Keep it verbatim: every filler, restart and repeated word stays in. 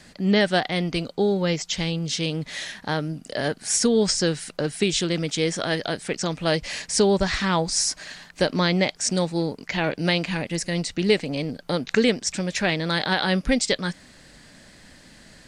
never-ending, always changing um, uh, source of, of visual images. I, I, for example, I saw the house that my next novel char- main character is going to be living in, um, glimpsed from a train, and I, I, I imprinted it, and I